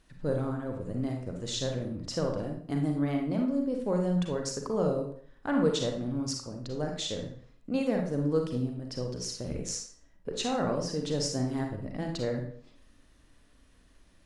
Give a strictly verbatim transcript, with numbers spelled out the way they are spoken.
to put on over the neck of the shuddering Matilda, and then ran nimbly before them towards the globe on which Edmund was going to lecture, neither of them looking in Matilda's face. But Charles, who just then happened to enter,